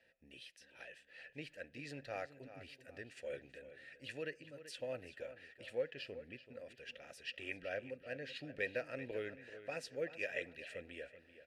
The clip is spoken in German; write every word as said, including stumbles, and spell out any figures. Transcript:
Nichts half. Nicht an diesem Tag und nicht an den folgenden. Ich wurde immer zorniger. Ich wollte schon mitten auf der Straße stehen bleiben und meine Schuhbänder anbrüllen. Was wollt ihr eigentlich von mir?